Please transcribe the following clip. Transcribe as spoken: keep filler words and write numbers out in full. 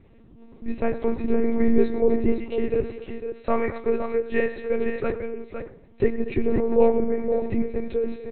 Besides considering previous quality indicators, some experts suggest benefits like take the children along with visiting centers,